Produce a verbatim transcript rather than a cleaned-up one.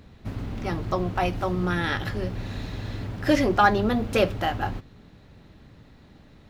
อย่างตรงไปตรงมาคือคือถึงตอนนี้มันเจ็บแต่แบบ